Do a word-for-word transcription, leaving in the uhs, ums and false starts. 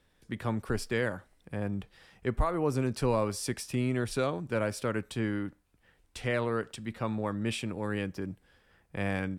become Chris Dare. And it probably wasn't until I was sixteen or so that I started to tailor it to become more mission oriented. And